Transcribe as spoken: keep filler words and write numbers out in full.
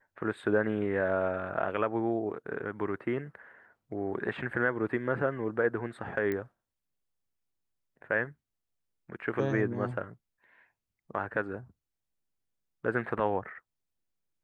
الفول السوداني آه، اغلبه آه، بروتين، وعشرين في المية بروتين مثلا، والباقي دهون صحية. فاهم؟ بتشوف البيض فاهم اه. مثلا، وهكذا. لازم تدور.